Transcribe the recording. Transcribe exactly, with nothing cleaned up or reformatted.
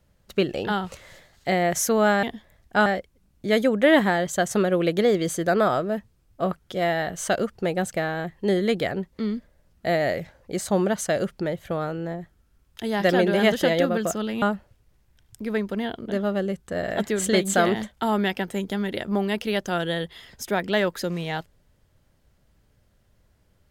utbildning. Ja. Eh, så ja, jag gjorde det här, så här som en rolig grej vid sidan av. Och eh, sa upp mig ganska nyligen. Mm. Eh, I somras sa jag upp mig från eh, jäklar, den myndigheten jag jobbar på. Så länge. Ja. Gud vad imponerande. Det var väldigt eh, slitsamt. Bägge. Ja, men jag kan tänka mig det. Många kreatörer strugglar ju också med att